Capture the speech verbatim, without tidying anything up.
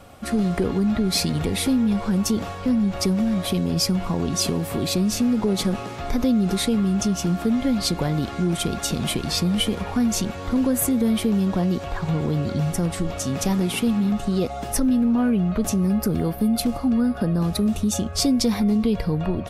出一个温度适宜的睡眠环境，让你整晚睡眠生活为修复身心的过程。它对你的睡眠进行分段式管理，入睡、浅睡、深睡、唤醒，通过四段睡眠管理，它会为你营造出极佳的睡眠体验。聪明的 Morin 不仅能左右分区控温和闹钟提醒，甚至还能对头部